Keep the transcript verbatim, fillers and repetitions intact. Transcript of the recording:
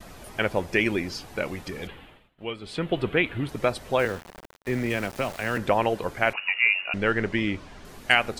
N F L dailies that we did was a simple debate: who's the best player in the N F L, Aaron Donald or Patrick Mahomes? And they're going to be at the